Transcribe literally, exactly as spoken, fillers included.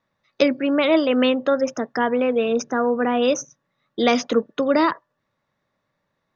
El primer elemento destacable de esta obra es la estructura.